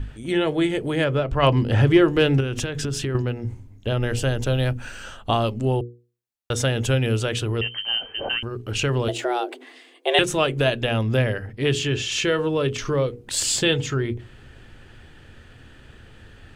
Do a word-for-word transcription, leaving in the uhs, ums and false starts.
You know, we we have that problem. Have you ever been to Texas? You ever been down there, San Antonio? Uh, well, San Antonio is actually where a Chevrolet truck, and it's like that down there. It's just Chevrolet truck century.